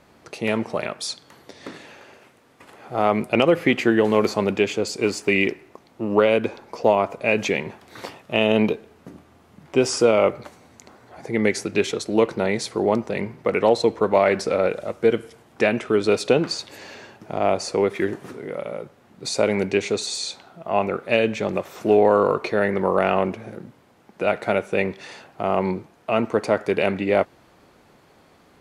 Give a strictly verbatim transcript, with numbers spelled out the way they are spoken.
cam clamps. Um, another feature you'll notice on the dishes is the red cloth edging, and this uh, I think it makes the dishes look nice for one thing, but it also provides a, a bit of dent resistance. Uh, so if you're uh, setting the dishes on their edge on the floor or carrying them around, that kind of thing, um, unprotected M D F